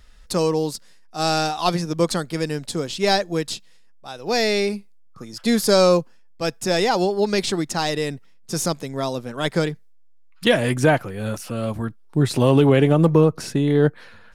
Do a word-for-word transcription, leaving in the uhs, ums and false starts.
totals. Uh, obviously, the books aren't giving them to us yet, which, by the way, please do so. But, uh, yeah, we'll we'll make sure we tie it in to something relevant. Right, Cody? Yeah, exactly. Uh, so we're we're slowly waiting on the books here.